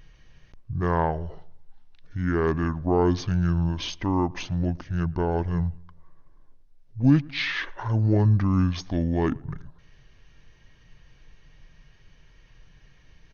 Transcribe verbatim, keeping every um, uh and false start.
Now, he added, rising in the stirrups and looking about him, which, I wonder, is the lightning?